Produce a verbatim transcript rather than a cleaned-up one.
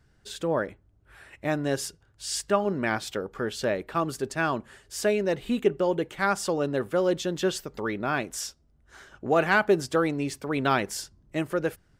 story. And this stone master, per se, comes to town saying that he could build a castle in their village in just the three nights. What happens during these three nights? And for the